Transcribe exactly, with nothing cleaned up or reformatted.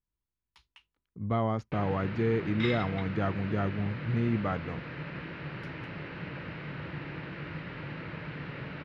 Bawas Tower jẹ́ ilé àwọn jagunjagun ní Ìbàdàn.